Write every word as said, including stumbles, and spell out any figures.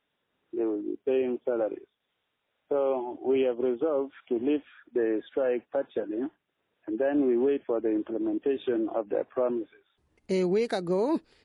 they will be paying salaries. So we have resolved to leave the strike partially, and then we wait for the implementation of their promises. A week ago,